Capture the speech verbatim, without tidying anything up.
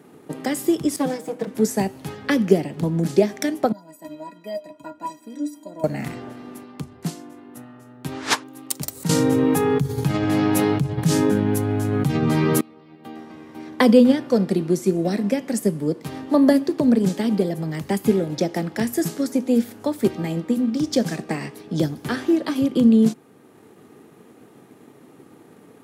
lokasi isolasi terpusat agar memudahkan pengawasan warga terpapar virus corona. Adanya kontribusi warga tersebut membantu pemerintah dalam mengatasi lonjakan kasus positif covid sembilan belas di Jakarta yang akhir-akhir ini